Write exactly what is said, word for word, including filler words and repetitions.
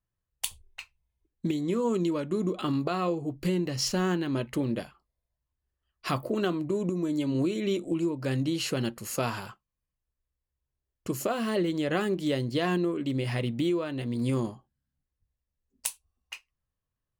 Minyoo ni wadudu ambao hupenda sana matunda. Hakuna mdudu mwenye mwili uliogandishwa na tufaha. Tufaha lenye rangi ya njano limeharibiwa na minyoo.